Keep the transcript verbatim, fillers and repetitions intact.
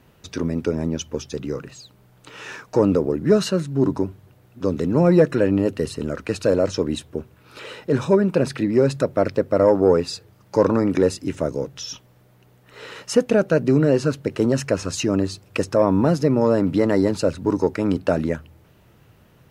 instrumento en años posteriores. Cuando volvió a Salzburgo, donde no había clarinetes en la orquesta del arzobispo, el joven transcribió esta parte para oboes, corno inglés y fagots. Se trata de una de esas pequeñas casaciones que estaban más de moda en Viena y en Salzburgo que en Italia,